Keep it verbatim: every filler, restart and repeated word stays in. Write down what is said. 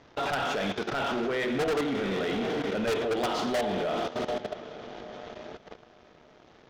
pad change, the pads will wear more evenly and therefore last longer.